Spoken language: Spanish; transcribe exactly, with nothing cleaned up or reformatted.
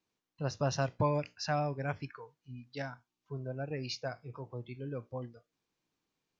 Tras pasar por Sábado Gráfico y Ya fundó la revista "El Cocodrilo Leopoldo".